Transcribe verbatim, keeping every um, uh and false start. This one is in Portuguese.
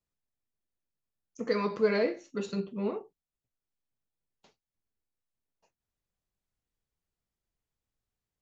Ok, um upgrade, bastante bom.